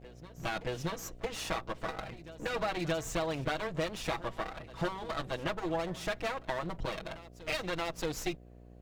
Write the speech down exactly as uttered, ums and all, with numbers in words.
That business is Shopify. Nobody does selling better than Shopify, home of the number one checkout on the planet. And the not-so-secret